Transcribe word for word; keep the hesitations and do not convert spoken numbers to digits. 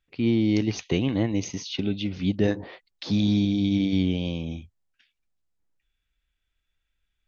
que eles têm, né, nesse estilo de vida que